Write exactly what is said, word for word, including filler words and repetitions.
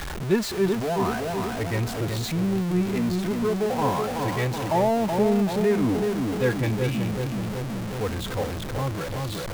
This is why, against the seemingly insuperable odds, against all things new, there can be what is called progress.